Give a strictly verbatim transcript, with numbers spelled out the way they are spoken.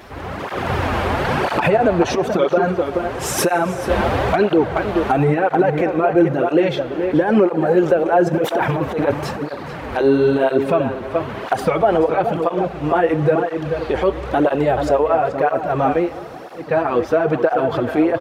احيانا بنشوف ثعبان سام عنده انياب لكن ما بيلدغ. ليش؟ لانه لما يلدغ لازم يفتح منطقه الفم. الثعبان هو قافل فمه ما يقدر يحط الانياب سواء كانت اماميه او ثابته او خلفيه.